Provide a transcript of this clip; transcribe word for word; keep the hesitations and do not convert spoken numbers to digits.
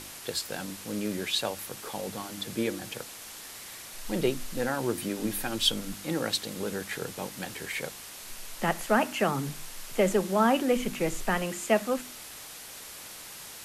practice them when you yourself are called on to be a mentor. Wendy, in our review, we found some interesting literature about mentorship. That's right, John. There's a wide literature spanning several